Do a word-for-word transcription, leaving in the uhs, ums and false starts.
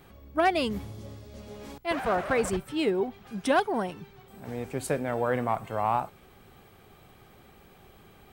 running, and for a crazy few, juggling. I mean, if you're sitting there worried about drop,